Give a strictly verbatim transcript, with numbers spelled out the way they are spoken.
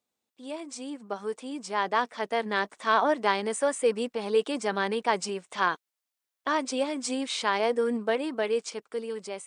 यह जीव बहुत ही ज्यादा खतरनाक था और डायनासोर से भी पहले के जमाने का जीव था। आज यह जीव शायद उन बड़े बड़े छिपकलियों जैसे